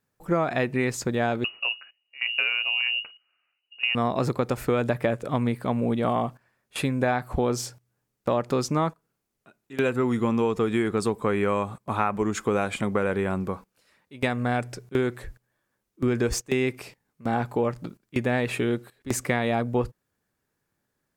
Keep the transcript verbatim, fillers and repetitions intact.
egyrészt, hogy elvinni azokat a földeket, amik amúgy a sindákhoz tartoznak. Illetve úgy gondolta, hogy ők az okai a, a háborúskodásnak Beleriandba. Igen, mert ők üldözték Melkort ide, és ők piszkálják Bot